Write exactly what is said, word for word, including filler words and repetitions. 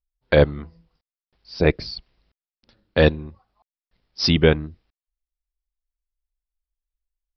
M sechs N sieben